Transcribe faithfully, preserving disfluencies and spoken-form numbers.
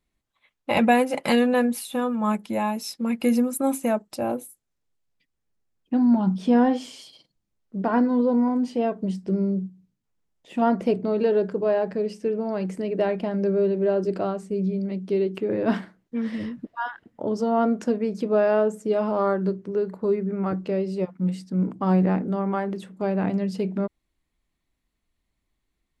E, bence en önemlisi şu an makyaj. Makyajımızı nasıl yapacağız? Ya makyaj ben o zaman şey yapmıştım. Şu an teknoyla rakı bayağı karıştırdım ama ikisine giderken de böyle birazcık asi giyinmek gerekiyor ya. Hı hı. O zaman tabii ki bayağı siyah ağırlıklı koyu bir makyaj yapmıştım. Eyeliner. Normalde çok eyeliner çekmem